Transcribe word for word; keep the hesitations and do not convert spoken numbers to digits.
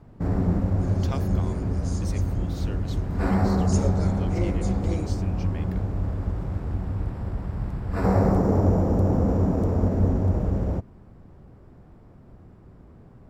Tough Gong is a full-service recording studio located in Kingston, Jamaica.